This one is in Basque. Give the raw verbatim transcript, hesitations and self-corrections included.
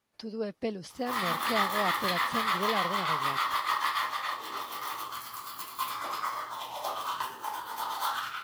Eskatu du epe luzean merkeago ateratzen direla ordenagailuak.